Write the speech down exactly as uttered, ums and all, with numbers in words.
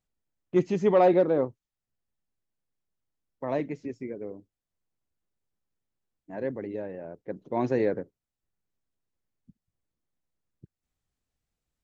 किस चीज की पढ़ाई कर रहे हो? पढ़ाई किस चीज की कर रहे हो? अरे बढ़िया है यार, क- कौन सा ईयर है?